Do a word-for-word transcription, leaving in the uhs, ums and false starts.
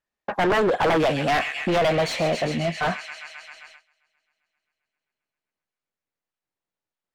สับปะรดหรืออะไรอย่างเงี้ยมีอะไรมาแชร์กันไหมคะ